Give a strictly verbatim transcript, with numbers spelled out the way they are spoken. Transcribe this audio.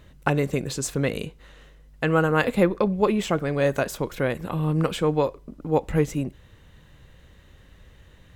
I didn't think this is for me. And when I'm like, okay, what are you struggling with? Let's talk through it. Oh, I'm not sure what, what protein.